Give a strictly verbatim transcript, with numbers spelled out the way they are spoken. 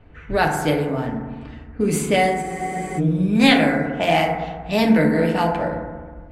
trust anyone who says never had hamburger helper.